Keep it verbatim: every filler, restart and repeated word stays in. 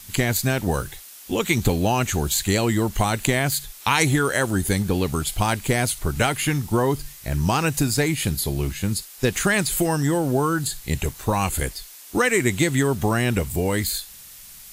Podcast Network. Looking to launch or scale your podcast? I Hear Everything delivers podcast production, growth, and monetization solutions that transform your words into profit. Ready to give your brand a voice?